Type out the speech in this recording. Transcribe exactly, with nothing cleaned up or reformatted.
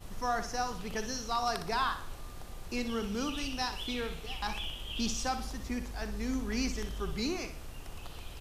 for ourselves because this is all I've got. In removing that fear of death, he substitutes a new reason for being.